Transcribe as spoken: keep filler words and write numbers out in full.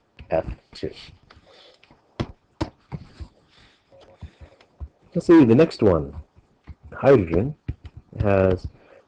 F two. Let's see the next one. Hydrogen has